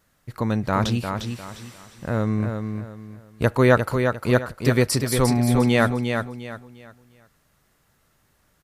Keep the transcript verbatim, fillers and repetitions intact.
v komentářích, um, jako jak, jako jak, jak ty věci, co mu nějak, nějak